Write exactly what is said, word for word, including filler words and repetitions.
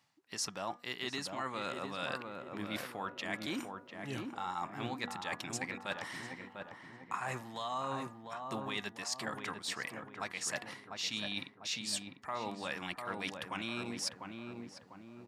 Isabel. It, it Isabel. is more of a, of a, a movie for Jackie, for Jackie. Yeah. Um, and we'll get to Jackie in a second. But I love the way that this character was written. Like I said, she she's probably in like her late twenties.